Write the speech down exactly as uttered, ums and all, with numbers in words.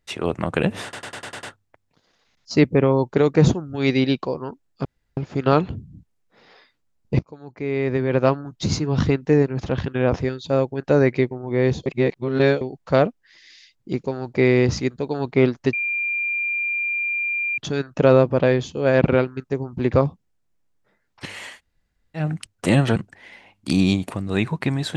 Chicos, ¿no crees? Sí, pero creo que eso es muy idílico, ¿no? Al final es como que de verdad muchísima gente de nuestra generación se ha dado cuenta de que como que eso hay que volver a buscar y como que siento como que el techo de entrada para eso es realmente complicado. Ya, tienen razón. Y cuando digo que me